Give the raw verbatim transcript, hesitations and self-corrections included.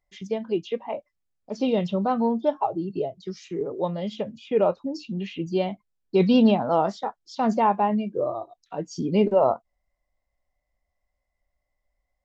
时间可以支配。而且远程办公最好的一点就是我们省去了通勤的时间，也避免了上上下班那个呃挤那个